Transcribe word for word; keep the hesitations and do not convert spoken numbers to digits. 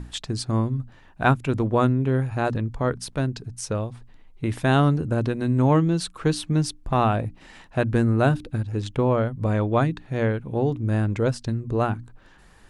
reached his home, after the wonder had in part spent itself, he found that an enormous Christmas pie had been left at his door by a white-haired old man dressed in black.